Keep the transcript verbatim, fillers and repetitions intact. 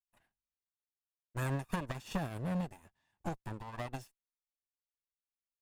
Men själva kärnan i det uppenbarades